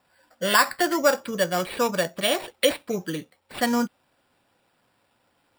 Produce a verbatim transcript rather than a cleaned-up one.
L'acte d'obertura del sobre tres és públic. S'anuncia